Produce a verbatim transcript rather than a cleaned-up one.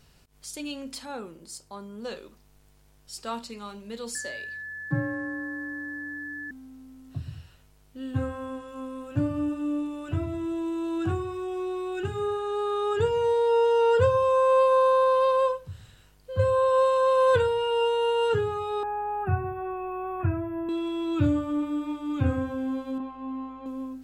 Singing tones on low, starting on middle C. Lo, lo, lo, lo, lo, lo, lo, lo, lo, lo, lo.